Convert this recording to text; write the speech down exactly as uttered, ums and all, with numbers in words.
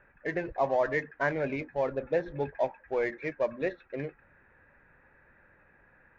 It is awarded annually for the best book of poetry published in